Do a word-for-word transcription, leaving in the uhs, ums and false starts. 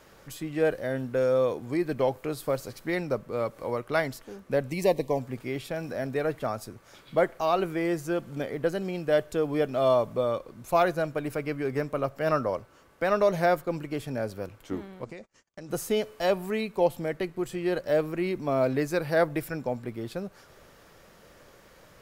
procedure, and uh, we the doctors first explain the uh, our clients mm. that these are the complications and there are chances, but always uh, it doesn't mean that uh, we are uh, uh, for example, if I give you example of Panadol, Panadol have complication as well. True. Mm. Okay, and the same every cosmetic procedure, every uh, laser have different complications.